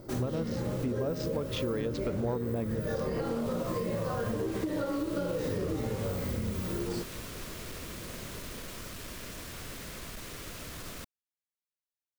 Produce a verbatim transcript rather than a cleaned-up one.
Let us be less luxurious but more magnificent.